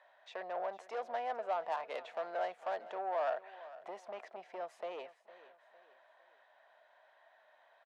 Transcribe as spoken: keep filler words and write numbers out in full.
sure no one steals my Amazon package from my front door. This makes me feel safe.